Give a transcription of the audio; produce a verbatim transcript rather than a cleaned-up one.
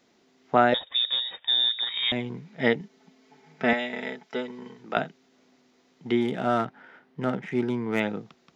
find at patents but they are not feeling well